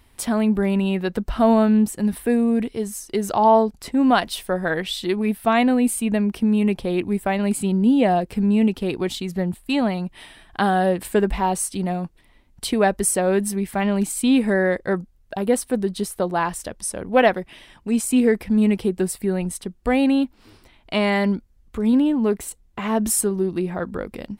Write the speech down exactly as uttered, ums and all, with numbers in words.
telling Brainy that the poems and the food is is all too much for her. She, we finally see them communicate. We finally see Nia communicate what she's been feeling uh, for the past, you know, two episodes. We finally see her, or I guess for the just the last episode, whatever. We see her communicate those feelings to Brainy, and Brainy looks absolutely heartbroken.